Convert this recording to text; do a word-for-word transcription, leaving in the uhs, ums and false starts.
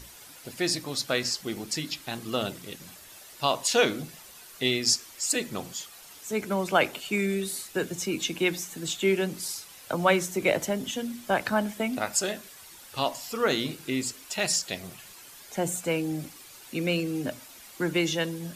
the physical space we will teach and learn in. Part two is signals. Signals like cues that the teacher gives to the students and ways to get attention, that kind of thing. That's it. Part three is testing. Testing, you mean revision